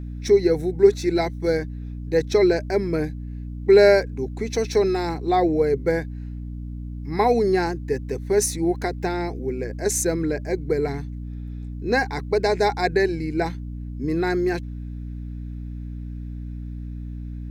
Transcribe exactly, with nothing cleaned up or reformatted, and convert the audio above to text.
tso yevublotsi la ƒe ɖe tsɔ le eme kple ɖokuitsɔtsɔ na la wɔe be mawunya de teƒe siwo katã wòle esem le egbe la. Ne akpedada aɖe li la, mina mía